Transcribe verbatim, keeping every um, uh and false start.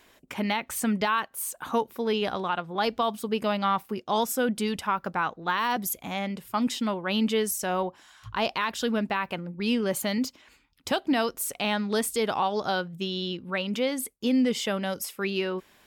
connect some dots. Hopefully a lot of light bulbs will be going off. We also do talk about labs and functional ranges. So I actually went back and re-listened, took notes, and listed all of the ranges in the show notes for you.